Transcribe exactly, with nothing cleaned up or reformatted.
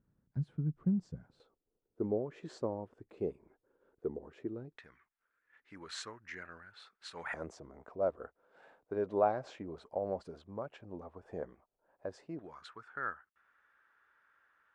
As for the princess, the more she saw of the king, the more she liked him. He was so generous, so handsome and clever, that at last she was almost as much in love with him as he was with her.